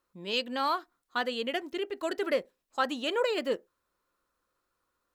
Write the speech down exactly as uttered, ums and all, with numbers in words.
மேக்னா, அதை என்னிடம் திருப்பிக் கொடுத்துவிடு. அது என்னுடையது!